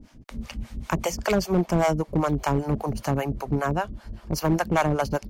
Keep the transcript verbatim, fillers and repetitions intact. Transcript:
Atès que l'esmentada documental no constava impugnada, es van declarar les